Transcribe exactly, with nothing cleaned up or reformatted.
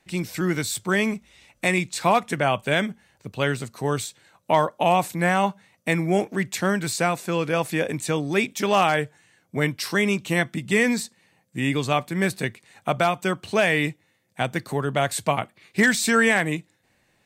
through the spring, and he talked about them. The players, of course, are off now and won't return to South Philadelphia until late July when training camp begins. The Eagles optimistic about their play at the quarterback spot. Here's Sirianni